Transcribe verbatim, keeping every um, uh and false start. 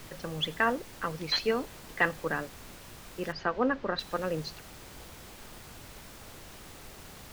musical, audició i cant coral, i la segona correspon a l'instrument.